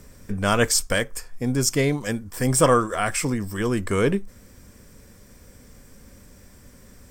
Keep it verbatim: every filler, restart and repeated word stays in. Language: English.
did not expect in this game, and things that are actually really good.